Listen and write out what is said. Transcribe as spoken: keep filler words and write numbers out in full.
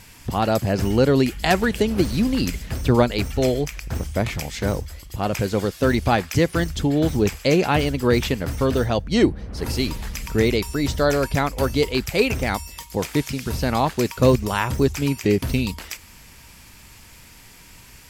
PodUp has literally everything that you need to run a full professional show. PodUp has over thirty-five different tools with A I integration to further help you succeed. Create a free starter account or get a paid account for fifteen percent off with code laugh with me fifteen.